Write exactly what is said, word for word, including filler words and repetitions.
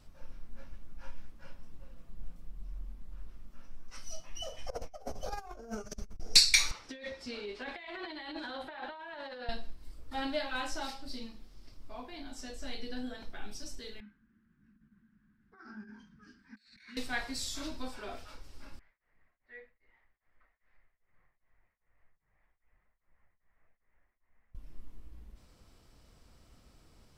Dygtig. Der gav han en anden adfærd. Der øh, var han ved at rejse op på sine forben og sætte sig i det, der hedder en bamsestilling. Det er faktisk super flot. Dygtig.